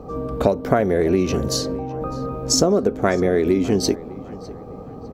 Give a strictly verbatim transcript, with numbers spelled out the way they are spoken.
called primary lesions. Some of the primary lesions